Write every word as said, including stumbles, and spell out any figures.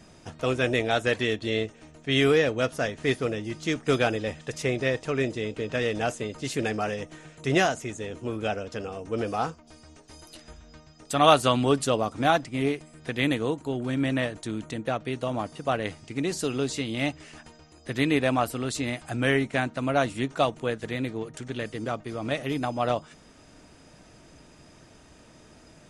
သုံး၂ ၅၁ အပြင် ဗီအိုအေ ရဲ့ website, Facebook နဲ့ YouTube တို့ကနေလည်းတစ်ချိန်တည်းထုတ်လွှင့်ချိန်အတွင်းတိုက်ရိုက်နားဆင်ကြည့်ရှုနိုင်ပါတယ်။ဒီညအစီအစဉ်မှုကတော့ကျွန်တော်ဝင်းမင်းပါ။ကျွန်တော်ကဇော်မိုးကျော်ပါခင်ဗျာ။ဒီကနေ့သတင်းတွေကိုကိုဝင်းမင်းနဲ့အတူတင်ပြပေးသွားမှာဖြစ်ပါတယ်။ဒီကနေ့ဆိုလို့ရှိရင်သတင်းတွေထဲမှာဆိုလို့ရှိရင် American သမ္မတရွေးကောက်ပွဲသတင်းတွေကိုအထူးတလဲတင်ပြပေးပါမယ်။အဲဒီနောက်မှာတော့